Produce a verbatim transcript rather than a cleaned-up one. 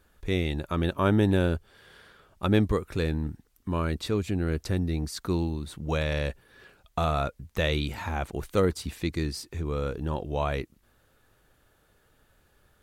peeing. I mean, I'm in a, I'm in Brooklyn. My children are attending schools where uh, they have authority figures who are not white.